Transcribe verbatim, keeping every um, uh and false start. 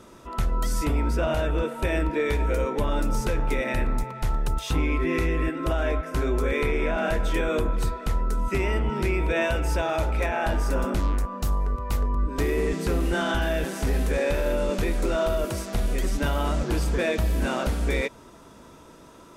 Seems I've offended her once again. She didn't like the way I joked, thinly veiled sarcasm. Little knives in velvet gloves, it's not respect, not fair.